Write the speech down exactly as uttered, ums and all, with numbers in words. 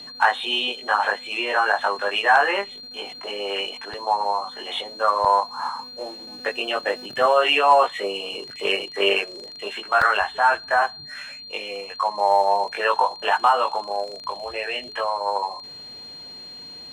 Allí nos recibieron las autoridades, este, estuvimos leyendo un pequeño petitorio, se, se, se, se firmaron las actas, eh, como quedó plasmado como, como un evento